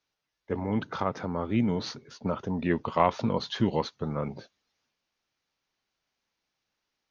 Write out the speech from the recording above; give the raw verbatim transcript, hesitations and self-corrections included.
Der Mondkrater Marinus ist nach dem Geographen aus Tyros benannt.